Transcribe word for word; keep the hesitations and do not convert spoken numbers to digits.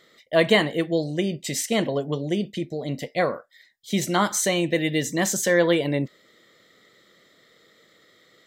Again, it will lead to scandal. It will lead people into error. He's not saying that it is necessarily an